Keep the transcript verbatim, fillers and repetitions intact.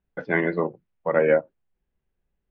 hacían eso por allá.